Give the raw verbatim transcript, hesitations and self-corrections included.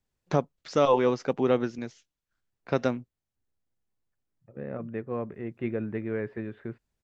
ठप सा हो गया उसका पूरा बिजनेस, खत्म। अरे अब देखो, अब एक ही गलती की वजह से जिसके